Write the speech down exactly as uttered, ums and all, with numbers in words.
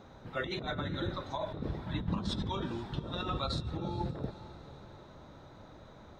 कड़ी कार्रवाई करे तो खौफ बस को लूटना, बस को